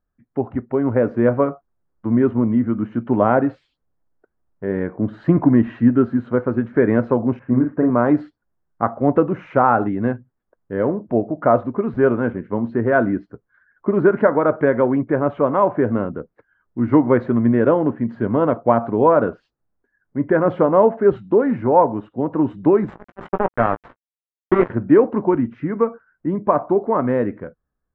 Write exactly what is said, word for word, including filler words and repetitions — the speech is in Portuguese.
porque põe um reserva do mesmo nível dos titulares, é, com cinco mexidas, isso vai fazer diferença. Alguns times têm mais a conta do chá ali, né? É um pouco o caso do Cruzeiro, né, gente? Vamos ser realistas. Cruzeiro que agora pega o Internacional, Fernanda. O jogo vai ser no Mineirão, no fim de semana, quatro horas. O Internacional fez dois jogos contra os dois colocados. Perdeu para o Coritiba e empatou com o América.